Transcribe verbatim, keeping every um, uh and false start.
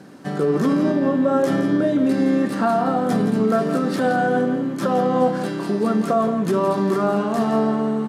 ก็รู้ว่ามันไม่มีทางและตัวฉันก็ควรต้องยอมรับ